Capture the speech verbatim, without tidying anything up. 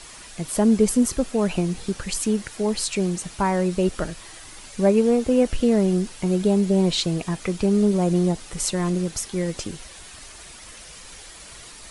At some distance before him he perceived four streams of fiery vapour, regularly appearing and again vanishing after dimly lighting up the surrounding obscurity.